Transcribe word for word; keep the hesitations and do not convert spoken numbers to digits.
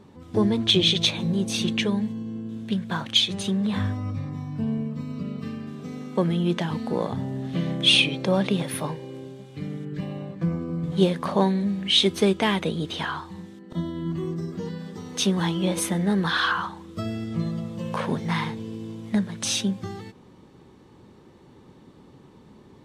我们只是沉溺其中，并保持惊讶。我们遇到过许多裂缝，夜空是最大的一条。今晚月色那么好，苦难那么轻。